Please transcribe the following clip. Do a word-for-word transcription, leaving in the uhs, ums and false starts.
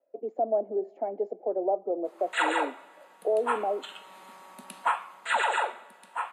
might be someone who is trying to support a loved one with special needs, or you might